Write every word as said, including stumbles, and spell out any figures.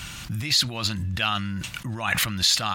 this wasn't done right from the start.